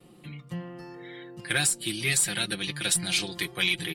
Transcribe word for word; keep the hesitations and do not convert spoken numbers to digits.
Краски леса радовали красно-желтой палитрой